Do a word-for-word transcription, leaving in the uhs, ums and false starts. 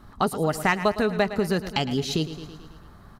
Az országba többek között egészség